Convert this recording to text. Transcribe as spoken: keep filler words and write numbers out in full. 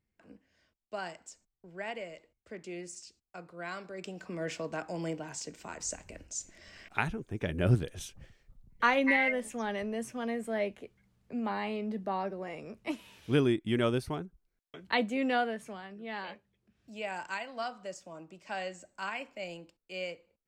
But Reddit produced a groundbreaking commercial that only lasted five seconds. I don't think I know this. I know this one, and this one is like mind-boggling. Lily, you know this one? I do know this one, yeah. Yeah, I love this one because I think it